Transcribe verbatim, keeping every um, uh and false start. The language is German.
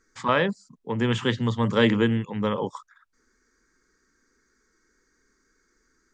Five und dementsprechend muss man drei gewinnen, um dann auch